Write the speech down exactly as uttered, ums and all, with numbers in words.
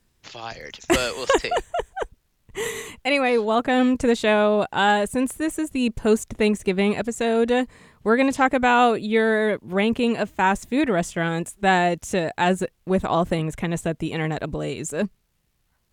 fired, but we'll see. Anyway, welcome to the show. Uh, since this is the post-Thanksgiving episode, we're going to talk about your ranking of fast food restaurants that, uh, as with all things, kind of set the internet ablaze.